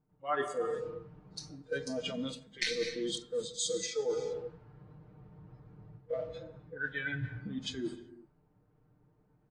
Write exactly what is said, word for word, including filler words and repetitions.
body for it. I won't take much on this particular piece because it's so short. But here again, need to